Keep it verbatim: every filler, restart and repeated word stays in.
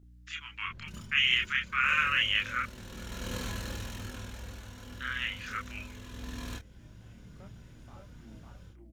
ที่ผมบอกพวกไอ้ไฟฟ้าอะไรอย่างเงี้ยครับได้ครับผม